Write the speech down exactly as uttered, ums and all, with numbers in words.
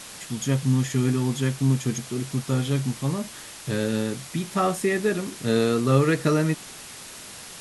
bulacak mı, şöyle olacak mı, çocukları kurtaracak mı falan. Ee, bir tavsiye ederim. Ee, Laura Calami